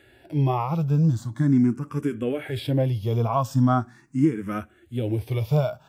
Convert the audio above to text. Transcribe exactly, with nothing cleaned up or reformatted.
مع عدد من سكان منطقة الضواحي الشمالية للعاصمة ييرفا يوم الثلاثاء